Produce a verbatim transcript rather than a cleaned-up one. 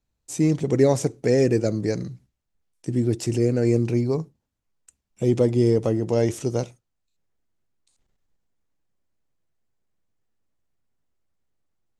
Simple, podríamos hacer pebre también. Típico chileno, bien rico. Ahí para que, para que pueda disfrutar.